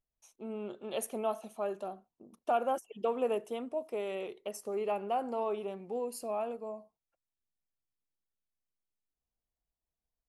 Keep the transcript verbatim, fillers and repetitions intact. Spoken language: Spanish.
Mm, es que no hace falta. Tardas el doble de tiempo que esto ir andando, ir en bus o algo.